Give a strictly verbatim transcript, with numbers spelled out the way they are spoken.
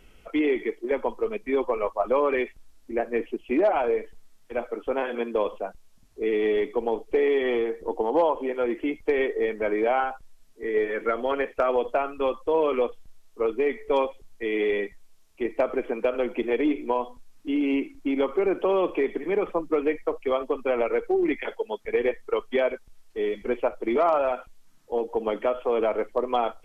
que estuviera comprometido con los valores y las necesidades de las personas de Mendoza. Eh, como usted, o como vos bien lo dijiste, en realidad eh, Ramón está votando todos los proyectos eh, que está presentando el kirchnerismo, y, y lo peor de todo, que primero son proyectos que van contra la República, como querer expropiar eh, empresas privadas, o como el caso de la reforma